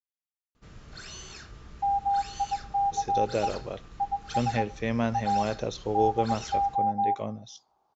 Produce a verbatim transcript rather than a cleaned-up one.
صدا درآورد، چون حرفه من حمایت از حقوق مصرف کنندگان است.